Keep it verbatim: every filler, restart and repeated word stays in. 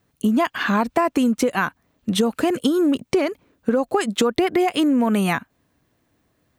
ᱤᱧᱟᱹᱜ ᱦᱟᱨᱛᱟ ᱛᱤᱧᱡᱟᱹᱜᱼᱟ ᱡᱚᱠᱷᱚᱱ ᱤᱧ ᱢᱤᱫᱴᱟᱝ ᱨᱚᱠᱚᱡ ᱡᱚᱴᱮᱫ ᱨᱮᱭᱟᱜ ᱤᱧ ᱢᱚᱱᱮᱭᱟ ᱾